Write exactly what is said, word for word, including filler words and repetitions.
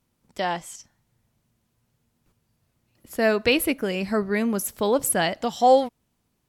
Dust. So basically, her room was full of soot. The whole